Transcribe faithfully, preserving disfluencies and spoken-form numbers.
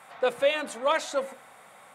The fans rushed the